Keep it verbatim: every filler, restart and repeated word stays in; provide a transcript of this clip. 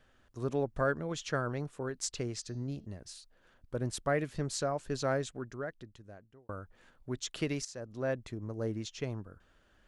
The little apartment was charming for its taste and neatness, but in spite of himself his eyes were directed to that door, which Kitty said led to Milady's chamber.